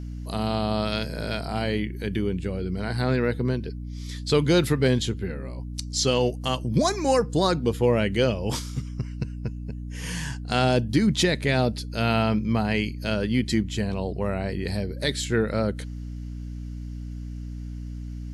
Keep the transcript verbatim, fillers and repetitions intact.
uh, I, I do enjoy them, and I highly recommend it. So good for Ben Shapiro. So uh, one more plug before I go. Uh, do check out um, my uh, YouTube channel where I have extra uh,